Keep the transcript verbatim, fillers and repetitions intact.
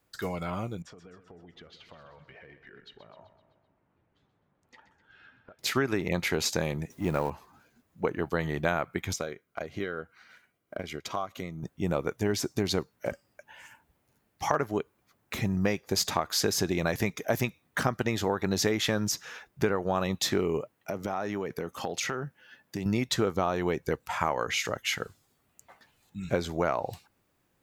going on, and so therefore we justify our own behavior as well. It's really interesting, you know, what you're bringing up, because I, I hear as you're talking, you know, that there's there's a, a part of what can make this toxicity, and I think I think companies, organizations that are wanting to evaluate their culture, they need to evaluate their power structure mm. as well.